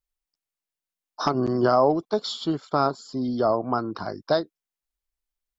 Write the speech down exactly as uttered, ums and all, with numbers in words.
朋友的說法是有問題的